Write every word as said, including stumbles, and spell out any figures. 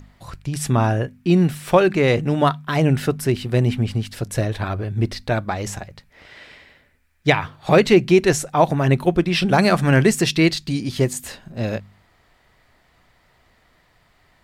diesmal in Folge Nummer einundvierzig, wenn ich mich nicht verzählt habe, mit dabei seid. Ja, heute geht es auch um eine Gruppe, die schon lange auf meiner Liste steht, die ich jetzt äh,